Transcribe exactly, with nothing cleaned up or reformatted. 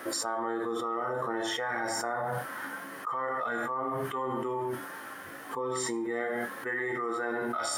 سرمایه‌گذاران کنشگر هستند. کارت آیفون، دون دو، پول سینگر، بری روزن